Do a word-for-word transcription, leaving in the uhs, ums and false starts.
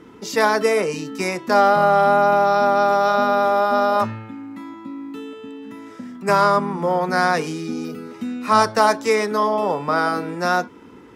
車で行けた。なんもない畑の真ん中